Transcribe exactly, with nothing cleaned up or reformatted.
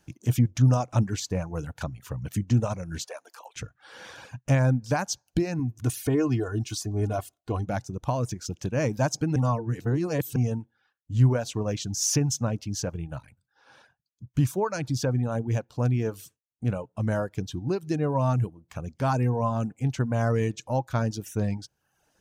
if you do not understand where they're coming from, if you do not understand the culture. And that's been the failure, interestingly enough, going back to the politics of today, that's been the very Lithuanian U S relations since nineteen seventy-nine. Before nineteen seventy-nine, we had plenty of, you know, Americans who lived in Iran, who kind of got Iran, intermarriage, all kinds of things.